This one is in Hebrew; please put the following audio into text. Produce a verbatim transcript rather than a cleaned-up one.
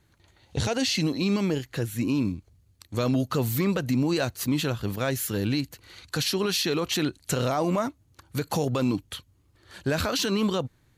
אחד השינויים המרכזיים והמורכבים בדימוי העצמי של החברה הישראלית קשור לשאלות של טראומה וקורבנות. לאחר שנים רבות